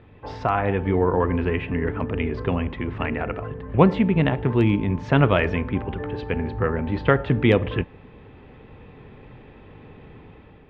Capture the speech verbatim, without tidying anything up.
side of your organization or your company is going to find out about it. Once you begin actively incentivizing people to participate in these programs, you start to be able to